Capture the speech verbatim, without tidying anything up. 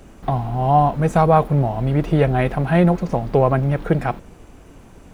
อ๋อไม่ทราบว่าคุณหมอมีวิธียังไงทำให้นกทั้งสองตัวมันเงียบขึ้นครับ